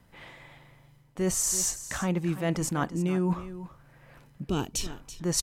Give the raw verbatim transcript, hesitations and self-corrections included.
This kind of event is not new, but this